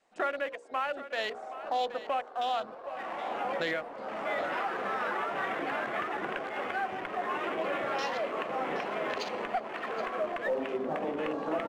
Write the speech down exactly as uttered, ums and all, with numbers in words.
Trying to make a smiley face. Hold the fuck on. There you go. Only a couple minutes left.